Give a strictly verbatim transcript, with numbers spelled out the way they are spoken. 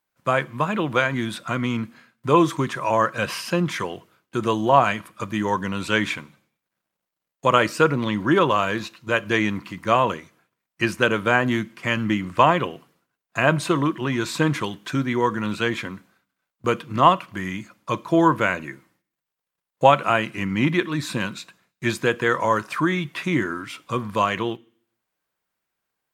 By vital values, I mean those which are essential to the life of the organization. What I suddenly realized that day in Kigali is that a value can be vital, absolutely essential to the organization, but not be a core value. What I immediately sensed is that there are three tiers of vital